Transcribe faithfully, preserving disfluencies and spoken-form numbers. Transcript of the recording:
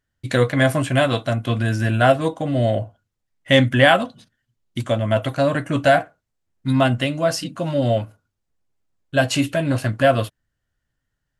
Y creo que me ha funcionado tanto desde el lado como empleado y cuando me ha tocado reclutar, mantengo así como la chispa en los empleados.